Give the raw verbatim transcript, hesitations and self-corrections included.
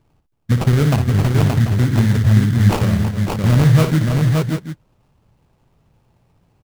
McClure Mott is a completely independent researcher. Let me help you, let me help you.